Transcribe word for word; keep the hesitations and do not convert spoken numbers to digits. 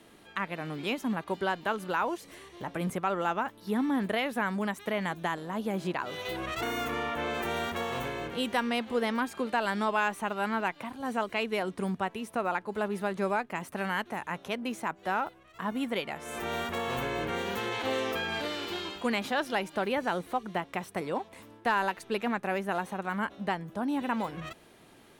a Granollers amb la Cobla dels Blaus, la Principal Blava, i a Manresa amb una estrena de Laia Giral. I també podem escoltar la nova sardana de Carles Alcaide, el trompetista de la Cobla Bisbal Jove, que ha estrenat aquest dissabte a Vidreres. Coneixes la història del foc de Castelló? Te l'expliquem a través de la sardana d'Antònia Gramont.